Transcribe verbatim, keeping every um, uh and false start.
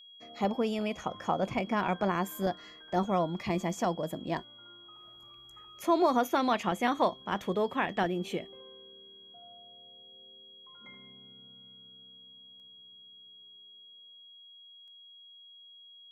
还不会因为烤烤得太干而不拉丝。等会儿我们看一下效果怎么样。葱末和蒜末炒香后，把土豆块倒进去，